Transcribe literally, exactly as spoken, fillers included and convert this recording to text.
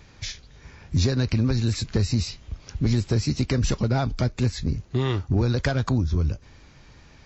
جانك المجلس التأسيسي، المجلس التأسيسي كان باش يقعد عام قعد ثلاث سنين ولا كراكوز ولا